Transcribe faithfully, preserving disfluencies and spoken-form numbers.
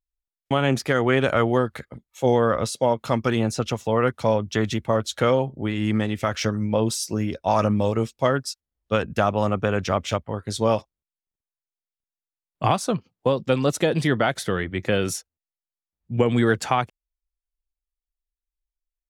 My name's Garrett Wade. I work for a small company in Central Florida called J G Parts Co. We manufacture mostly automotive parts, but dabble in a bit of job shop work as well. Awesome. Well, then let's get into your backstory, because when we were talking